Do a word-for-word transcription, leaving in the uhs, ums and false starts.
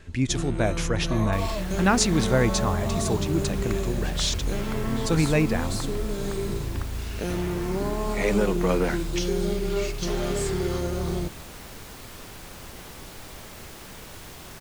beautiful bed freshly made, and as he was very tired, he thought he would take a little rest. So he lay down. Hey, little brother.